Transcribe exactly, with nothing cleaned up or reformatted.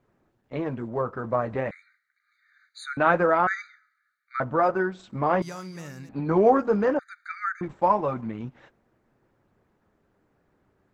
and a worker by day. Neither I, my brothers, my young men, nor the men of the guard who followed me